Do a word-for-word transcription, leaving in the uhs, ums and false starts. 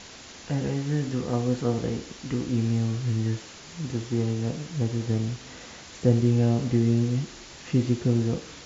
I'd rather do hours of like do email and just just be like that rather than standing out doing physical jobs.